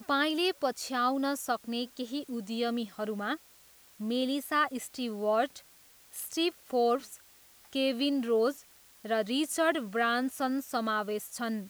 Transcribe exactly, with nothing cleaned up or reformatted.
तपाईँले पछ्याउन सक्ने केही उद्यमीहरूमा Melissa Stewart, Steve Forbes, Kevin रोज र रिचर्ड ब्रान्सन समावेश छन्।